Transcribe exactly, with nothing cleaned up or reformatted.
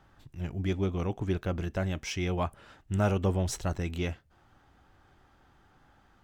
ubiegłego roku Wielka Brytania przyjęła narodową strategię